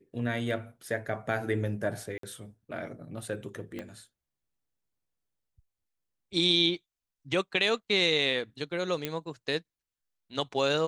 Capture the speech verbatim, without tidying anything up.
una I A sea capaz de inventarse eso, la verdad. No sé, ¿tú qué opinas? Y yo creo que, yo creo lo mismo que usted. No puedo